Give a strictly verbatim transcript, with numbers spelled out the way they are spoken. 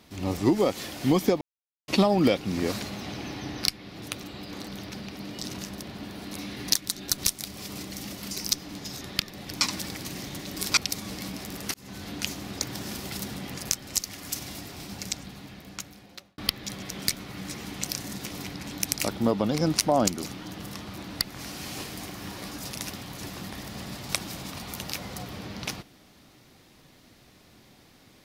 Na super, du musst ja klauen lassen hier. Sag mir aber nicht ins Bein, du.